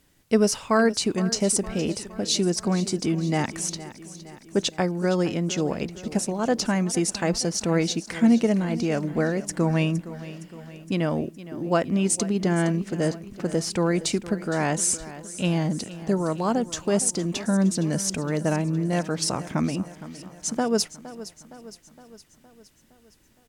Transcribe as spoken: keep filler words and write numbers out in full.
It was hard to anticipate what she was going to do next, which I really enjoyed, because a lot of times these types of stories, you kind of get an idea of where it's going, you know, what needs to be done for the for the story to progress, and there were a lot of twists and turns in this story that I never saw coming. So that was